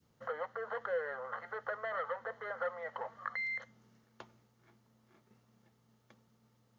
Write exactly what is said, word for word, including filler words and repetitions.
Yo pienso que Gil está en la razón. ¿Qué piensa, Mieco?